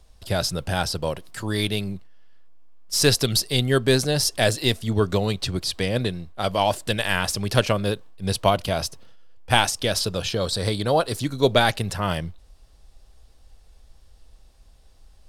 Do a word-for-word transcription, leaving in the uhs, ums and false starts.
in the past about creating systems in your business as if you were going to expand. And I've often asked, and we touch on that in this podcast, past guests of the show say, hey, you know what? If you could go back in time